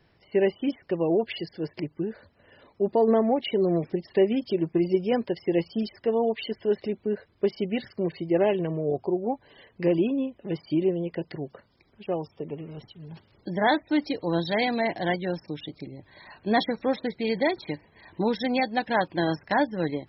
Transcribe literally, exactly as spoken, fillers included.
Всероссийского общества слепых, уполномоченному представителю президента Всероссийского общества слепых по Сибирскому федеральному округу Галине Васильевне Котрук. Пожалуйста, Галина Васильевна. Здравствуйте, уважаемые радиослушатели. В наших прошлых передачах мы уже неоднократно рассказывали